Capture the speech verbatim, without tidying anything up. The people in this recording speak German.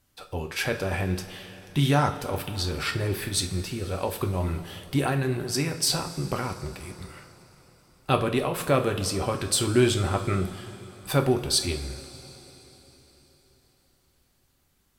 Old Shatterhand die Jagd auf diese schnellfüßigen Tiere aufgenommen, die einen sehr zarten Braten geben. Aber die Aufgabe, die sie heute zu lösen hatten, verbot es ihnen.